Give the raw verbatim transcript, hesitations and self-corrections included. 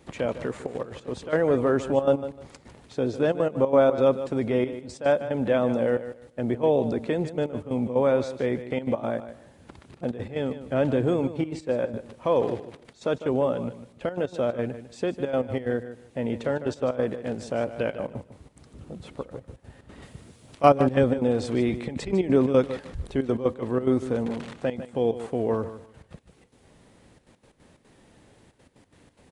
chapter four. So starting with verse one, it says, Then went Boaz up to the gate and sat him down there, and behold, the kinsman of whom Boaz spake came by, unto him, unto whom he said, Ho, such a one, turn aside, sit down here. And he turned aside and sat down. Let's pray. Father in heaven, as we continue to look through the book of Ruth, and we're thankful for